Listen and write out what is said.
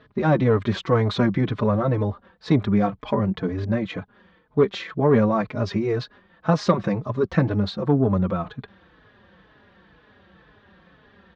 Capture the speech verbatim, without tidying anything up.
The idea of destroying so beautiful an animal seemed to be abhorrent to his nature, which, warrior-like as he is, has something of the tenderness of a woman about it.